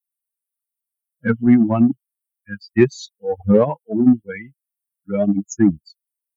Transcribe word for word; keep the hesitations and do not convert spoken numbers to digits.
Everyone has his or her own way of learning things.